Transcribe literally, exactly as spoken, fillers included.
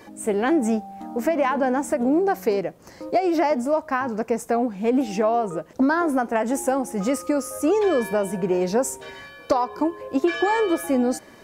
Selenadi, o feriado é na segunda-feira, e aí já é deslocado da questão religiosa. Mas na tradição se diz que os sinos das igrejas tocam e que quando os sinos